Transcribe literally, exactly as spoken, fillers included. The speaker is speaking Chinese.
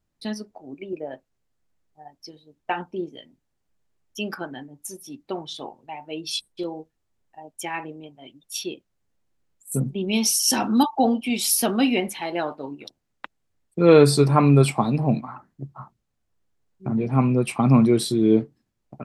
算是鼓励了，呃，就是当地人尽可能的自己动手来维修，呃，家里面的一切，里面什么工具、什么原材料都有。这是他们的传统嘛，对吧？感觉他们的传统就是，呃，